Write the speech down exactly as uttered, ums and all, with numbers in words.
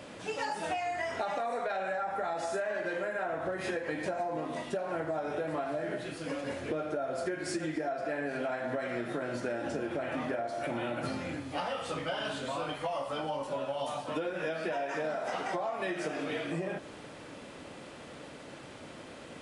He got scared. I thought about it after I said it. They may not appreciate me telling them, telling everybody that they're my neighbors. But uh, it's good to see you guys down here tonight and bringing your friends down too. Thank you guys for coming out. I have some badges in the car if they want to put them on. Okay, yeah. The car needs some.